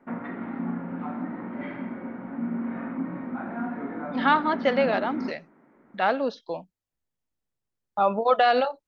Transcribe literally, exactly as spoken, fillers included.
हाँ हाँ, चलेगा आराम से। डालो उसको। हाँ वो डालो।